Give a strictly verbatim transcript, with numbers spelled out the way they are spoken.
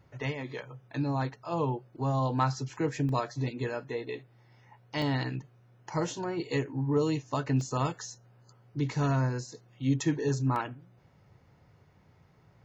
a day ago, and they're like, oh, well, my subscription box didn't get updated. And personally, it really fucking sucks, because YouTube is my